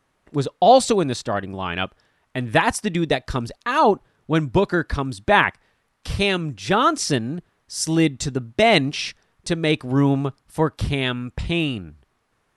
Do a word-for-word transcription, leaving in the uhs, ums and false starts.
was also in the starting lineup, and that's the dude that comes out when Booker comes back. Cam Johnson slid to the bench to make room for Cam Payne.